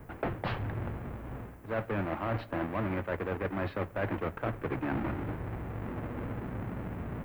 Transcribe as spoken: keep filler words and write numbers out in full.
I was out there in the hard stand wondering if I could ever get myself back into a cockpit again.